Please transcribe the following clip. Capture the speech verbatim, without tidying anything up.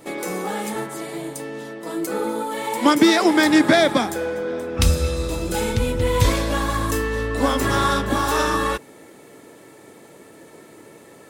Mwambie umenibeba. Umenibeba kwa mabawa.